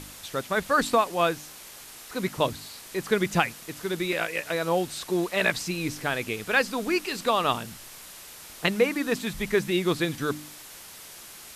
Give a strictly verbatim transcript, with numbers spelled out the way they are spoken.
stretch. My first thought was, it's going to be close. It's going to be tight. It's going to be a, a, an old-school N F C East kind of game. But as the week has gone on, and maybe this is because the Eagles' injury